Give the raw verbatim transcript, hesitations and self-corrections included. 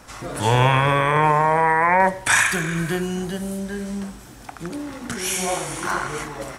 Dun, dun, dun, dun.